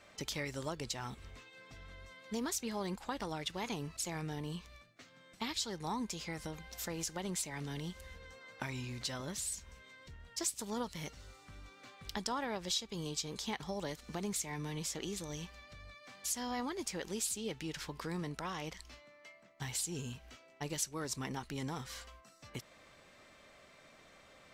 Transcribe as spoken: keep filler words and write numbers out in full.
to carry the luggage out. They must be holding quite a large wedding ceremony. I actually long to hear the phrase wedding ceremony. Are you jealous? Just a little bit. A daughter of a shipping agent can't hold a wedding ceremony so easily. So I wanted to at least see a beautiful groom and bride. I see. I guess words might not be enough.